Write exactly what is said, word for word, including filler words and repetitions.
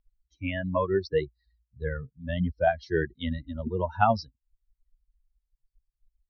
can motors. They, they're manufactured in a, in a little housing.